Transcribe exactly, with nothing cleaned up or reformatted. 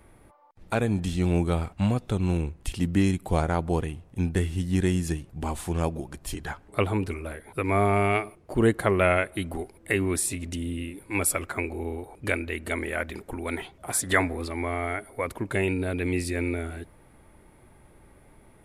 aran diyinga matanu tiliberi kwara borai inda hijirai zai ba funa gogite da alhamdulillah zama kure kala igo aiwo sigdi masal kango gande game yadin kulwane as jambo zama wat kulkan na da mizian